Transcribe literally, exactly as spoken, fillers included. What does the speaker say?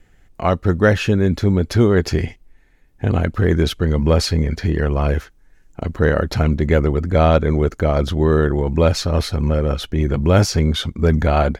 our progression into maturity. And I pray this bring a blessing into your life. I pray our time together with God and with God's Word will bless us and let us be the blessings that God